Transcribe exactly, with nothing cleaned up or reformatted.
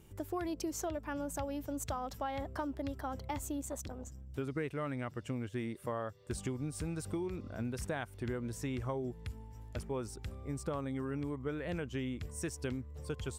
the forty-two solar panels that we've installed by a company called S E Systems. There's a great learning opportunity for the students in the school and the staff to be able to see how, I suppose, installing a renewable energy system such as